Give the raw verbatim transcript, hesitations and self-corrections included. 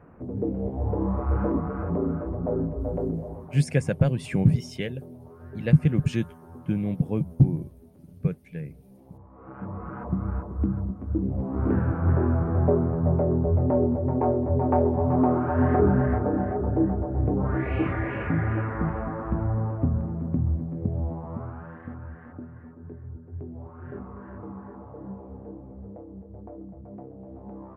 Jusqu'à sa parution officielle, il a fait l'objet de nombreux bootlegs.